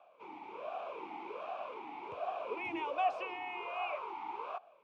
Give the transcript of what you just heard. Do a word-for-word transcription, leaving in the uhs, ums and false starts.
Lionel Messi!